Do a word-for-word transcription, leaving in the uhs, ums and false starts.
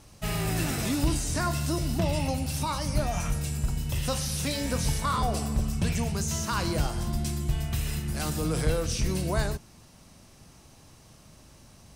You set the moon on fire, the finger found the new Messiah, and the hurt you went.